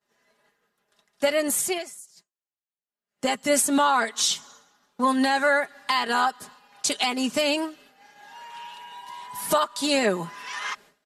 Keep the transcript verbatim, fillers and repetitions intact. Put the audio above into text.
that insist that this march will never add up to anything, fuck you.